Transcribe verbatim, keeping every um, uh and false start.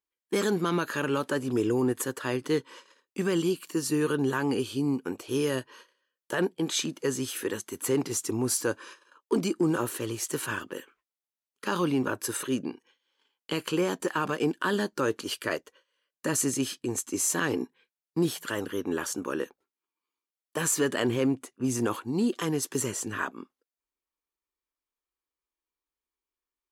Während Mama Carlotta die Melone zerteilte, überlegte Sören lange hin und her. Dann entschied er sich für das dezenteste Muster und die unauffälligste Farbe. Karolin war zufrieden, erklärte aber in aller Deutlichkeit, dass sie sich ins Design nicht reinreden lassen wolle. Das wird ein Hemd, wie sie noch nie eines besessen haben.